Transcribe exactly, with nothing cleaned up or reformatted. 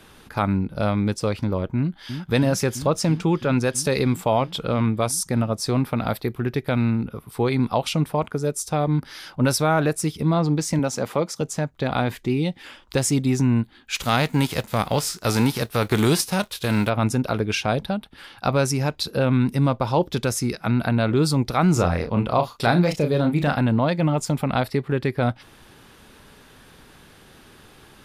kann äh, mit solchen Leuten. Wenn er es jetzt trotzdem tut, dann setzt er eben fort, ähm, was Generationen von AfD-Politikern vor ihm auch schon fortgesetzt haben. Und das war letztlich immer so ein bisschen das Erfolgsrezept der AfD, dass sie diesen Streit nicht etwa aus, also nicht etwa gelöst hat, denn daran sind alle gescheitert, aber sie hat ähm, immer behauptet, dass sie an einer Lösung dran sei. Und auch Kleinwächter wäre dann wieder eine neue Generation von AfD-Politiker,